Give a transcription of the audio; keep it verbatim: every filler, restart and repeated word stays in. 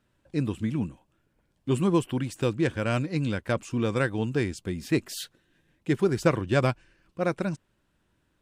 En dos mil uno, los nuevos turistas viajarán en la cápsula Dragon de SpaceX, que fue desarrollada para transportar